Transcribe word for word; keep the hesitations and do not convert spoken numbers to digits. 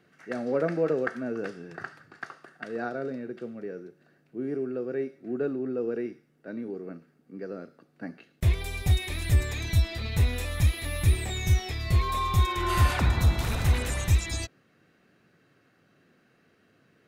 என் உடம்போடு ஒட்டினது அது. அது யாராலும் எடுக்க முடியாது. உயிர் உள்ளவரை, உடல் உள்ளவரை தனி ஒருவன் இங்கே தான் இருக்கும். தேங்க்யூ.